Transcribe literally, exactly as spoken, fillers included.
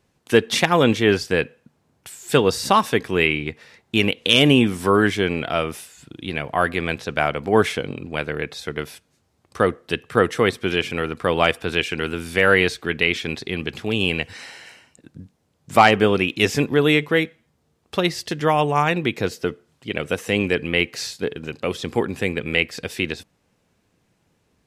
the challenge is that philosophically, in any version of, you know, arguments about abortion, whether it's sort of pro the pro-choice position or the pro-life position or the various gradations in between, viability isn't really a great place to draw a line, because the you know the thing that makes the, the most important thing that makes a fetus